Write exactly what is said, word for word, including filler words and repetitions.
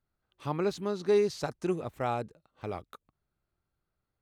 حملس منٛز گٔیہِ ستتٔرہ افراد ہلاک۔